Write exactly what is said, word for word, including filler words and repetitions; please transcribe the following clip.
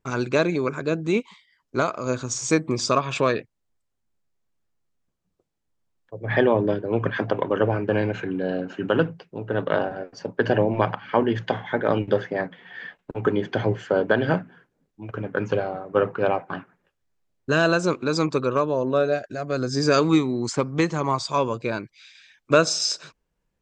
على الجري والحاجات دي، لا خسستني الصراحة شوية. طب ما حلو والله، ده ممكن حتى ابقى اجربها عندنا هنا في ال- في البلد، ممكن ابقى اثبتها لو هم حاولوا يفتحوا حاجه انضف يعني. ممكن يفتحوا في بنها، ممكن ابقى انزل اجرب كده العب معاهم. لا لازم لازم تجربها والله، لا لعبة لذيذة قوي وثبتها مع أصحابك يعني. بس